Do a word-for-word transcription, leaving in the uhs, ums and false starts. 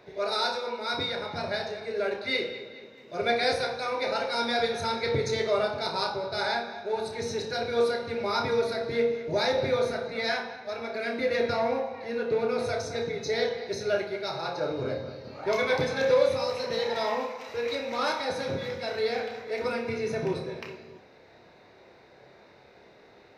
और आज वो माँ भी यहाँ पर है जिनकी लड़की, और मैं कह सकता हूँ कि हर कामयाब इंसान के पीछे एक औरत का हाथ होता है। वो उसकी सिस्टर भी हो सकती, माँ भी हो सकती, वाइफ भी हो सकती है, और मैं गारंटी देता हूँ कि इन दोनों शख्स के पीछे इस लड़की का हाथ जरूर है, क्योंकि मैं पिछले दो साल से देख रहा हूँ तो इनकी माँ कैसे फील कर रही है। एक बार आंटी जी से पूछते हैं।